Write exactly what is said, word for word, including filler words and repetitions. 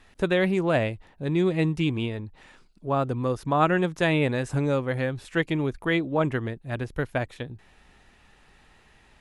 So there he lay, a new Endymion, while the most modern of Dianas hung over him, stricken with great wonderment at his perfection.